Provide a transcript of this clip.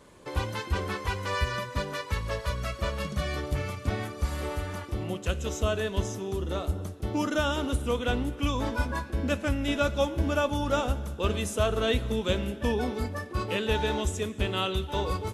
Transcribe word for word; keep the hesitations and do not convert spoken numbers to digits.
Muchachos, haremos hurra, hurra a nuestro gran club, defendida con bravura por bizarra y juventud. Elevemos siempre en alto